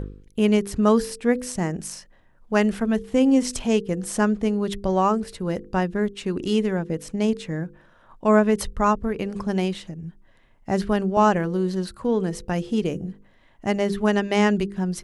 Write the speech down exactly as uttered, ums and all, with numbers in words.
in its most strict sense, when from a thing is taken something which belongs to it by virtue either of its nature or of its proper inclination, as when water loses coolness by heating, and as when a man becomes